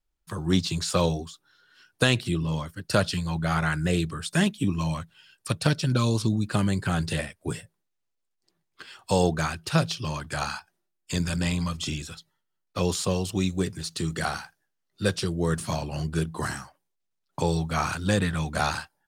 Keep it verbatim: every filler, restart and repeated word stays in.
for reaching souls. Thank you, Lord, for touching, oh God, our neighbors. Thank you, Lord, for touching those who we come in contact with. Oh God, touch, Lord God, in the name of Jesus, those souls we witness to, God. Let your word fall on good ground. Oh God, let it, oh God,